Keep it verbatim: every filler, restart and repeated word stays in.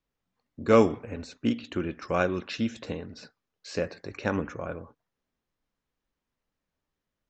“Go and speak to the tribal chieftains,” said the camel-driver.